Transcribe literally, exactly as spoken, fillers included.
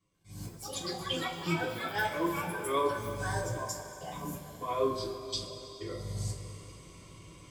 Well, miles.